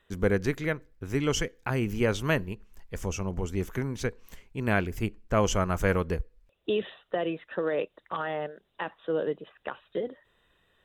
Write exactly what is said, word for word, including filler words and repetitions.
της Μπερετζίκλιαν δήλωσε αηδιασμένη, εφόσον, όπως διευκρίνησε, είναι αληθή τα όσα αναφέρονται. If that is correct, I am absolutely disgusted